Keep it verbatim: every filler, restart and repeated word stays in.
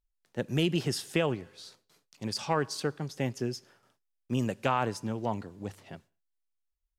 that maybe his failures and his hard circumstances mean that God is no longer with him.